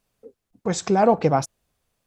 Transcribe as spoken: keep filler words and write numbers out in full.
Pues claro que basta.